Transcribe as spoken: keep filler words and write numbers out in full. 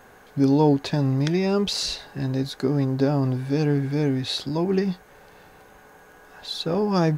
below ten milliamps, and it's going down very very slowly. So I